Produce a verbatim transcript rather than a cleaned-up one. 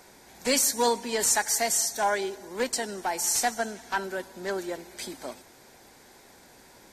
This will be a success story written by seven hundred million people.